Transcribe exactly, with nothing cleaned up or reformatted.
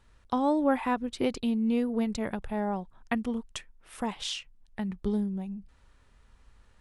All were habited in new winter apparel and looked fresh and blooming.